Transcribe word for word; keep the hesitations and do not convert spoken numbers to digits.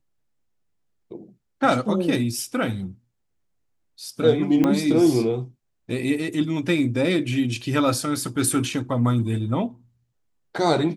Cara, ok, Tipo, estranho. é no Estranho, mínimo estranho, mas né? é, é, ele não tem ideia de, de que relação essa pessoa tinha com a mãe dele, não? Cara,